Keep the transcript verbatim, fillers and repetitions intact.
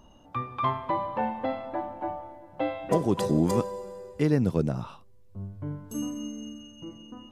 On retrouve Hélène Renard.